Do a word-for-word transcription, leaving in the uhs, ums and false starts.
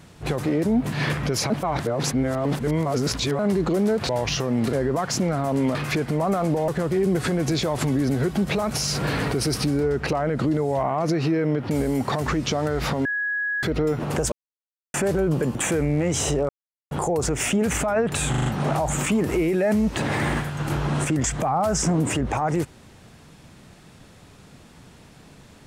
Eden, des Handwerks im Assistion gegründet, war auch schon sehr gewachsen, haben einen vierten Mann an Bord. Eden befindet sich auf dem Wiesenhüttenplatz. Das ist diese kleine grüne Oase hier mitten im Concrete Jungle vom Viertel. Das Viertel bedeutet für mich große Vielfalt, auch viel Elend, viel Spaß und viel Party.